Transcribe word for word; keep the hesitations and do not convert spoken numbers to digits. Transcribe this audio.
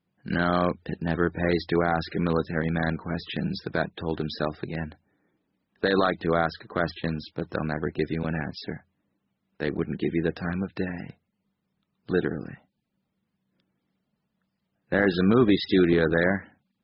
No, it never pays to ask a military man questions, the vet told himself again. They like to ask questions, but they'll never give you an answer. They wouldn't give you the time of day. Literally. There's a movie studio there,